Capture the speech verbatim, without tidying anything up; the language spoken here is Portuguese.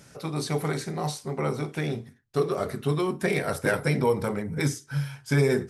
tudo assim, eu falei assim, nossa, no Brasil tem tudo, aqui tudo tem, as terras têm dono também, mas você